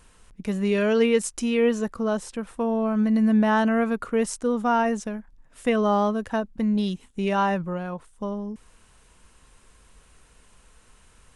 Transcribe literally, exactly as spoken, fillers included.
because the earliest tears a cluster form, and in the manner of a crystal visor, fill all the cup beneath the eyebrow full.